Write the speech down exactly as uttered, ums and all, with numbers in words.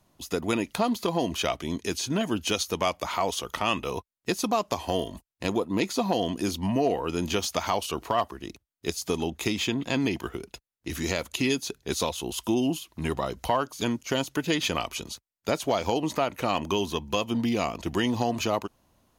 that when it comes to home shopping, it's never just about the house or condo. It's about the home. And what makes a home is more than just the house or property. It's the location and neighborhood. If you have kids, it's also schools, nearby parks, and transportation options. That's why Homes dot com goes above and beyond to bring home shoppers